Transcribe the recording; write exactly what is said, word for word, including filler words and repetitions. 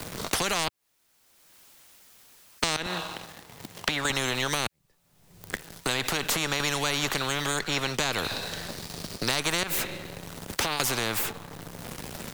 Put on, be renewed in your mind. Let me put it to you maybe in a way you can remember even better. Negative, positive,